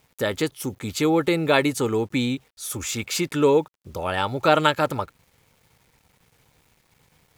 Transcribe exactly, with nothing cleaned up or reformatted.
त्याचे चुकीचे वटेन गाडी चलोवपी सुशिक्षीत लोक दोळ्यांमुखार नाकात म्हाका.